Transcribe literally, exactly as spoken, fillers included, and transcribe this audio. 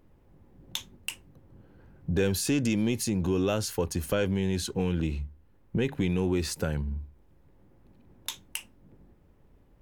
Dem say the meeting go last forty-five minutes only. Make we no waste time.